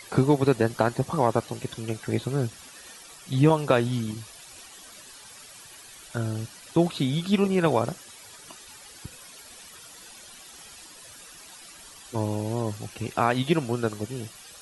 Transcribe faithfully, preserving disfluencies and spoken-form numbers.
그거보다 내, 나한테 확 와닿았던 게 동양 쪽에서는 이황과 이 어, 너 혹시 이기룬이라고 알아? 어, 오케이. 아, 이기룬 모른다는 거지?